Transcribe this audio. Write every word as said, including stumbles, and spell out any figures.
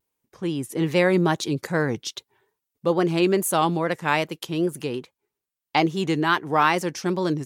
pleased and very much encouraged. But when Haman saw Mordecai at the king's gate, and he did not rise or tremble in his